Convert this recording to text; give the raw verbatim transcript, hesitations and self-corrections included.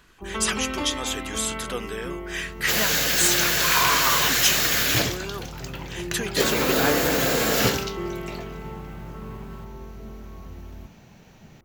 삼십 분 지나서 뉴스 뜨던데요. 그냥 뉴스가 다 트위터에서 이게 난리가